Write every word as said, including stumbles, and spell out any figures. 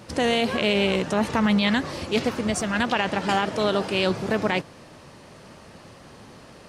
Ustedes eh, toda esta mañana y este fin de semana para trasladar todo lo que ocurre por aquí.